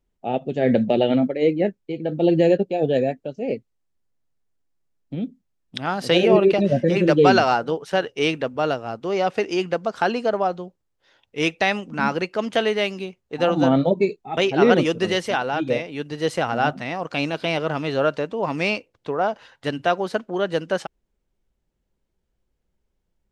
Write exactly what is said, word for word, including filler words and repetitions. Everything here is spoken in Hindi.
आपको चाहे डब्बा लगाना पड़े एक, यार एक डब्बा लग जाएगा तो क्या हो जाएगा एक्स्ट्रा से। हम्म। हाँ सही है, सैलरी और तो क्या। इसमें घाटे में एक चली डब्बा जाएगी। लगा दो सर, एक डब्बा लगा दो, या फिर एक डब्बा खाली करवा दो। एक टाइम नागरिक कम चले जाएंगे इधर आप उधर। मान लो कि आप भाई खाली भी अगर मत युद्ध कराओ, जैसे चलो ठीक हालात है। हैं, युद्ध जैसे हाँ। हालात हैं, और कहीं ना कहीं अगर हमें जरूरत है, तो हमें थोड़ा जनता को सर, पूरा जनता